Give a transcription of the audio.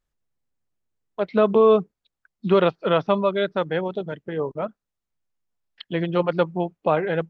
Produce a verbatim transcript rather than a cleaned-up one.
मतलब जो रस, रसम वगैरह सब है वो तो घर पे ही होगा। लेकिन जो मतलब वो पार- है ना,